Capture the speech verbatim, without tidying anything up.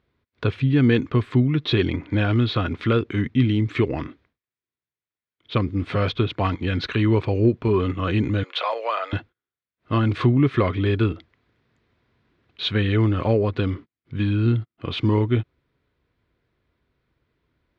da fire mænd på fugletælling nærmede sig en flad ø i Limfjorden. Som den første sprang Jan Skriver fra robåden og ind mellem tagrørene, og en fugleflok lettede. Svævende over dem, hvide og smukke,